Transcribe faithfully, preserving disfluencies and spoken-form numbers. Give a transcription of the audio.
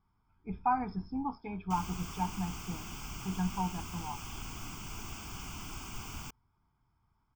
It fires a single-stage rocket with jackknife fins, which unfolds after launch.